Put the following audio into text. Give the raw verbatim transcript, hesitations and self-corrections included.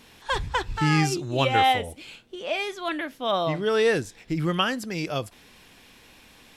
He's wonderful. Yes, he is wonderful. He really is. He reminds me of